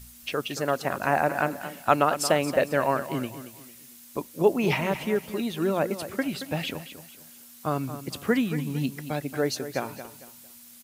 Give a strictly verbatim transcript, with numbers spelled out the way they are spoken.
churches in our town. I, I, I'm, I'm not saying that there aren't any. But what we have here, please realize, it's pretty special. Um, it's pretty unique by the grace of God.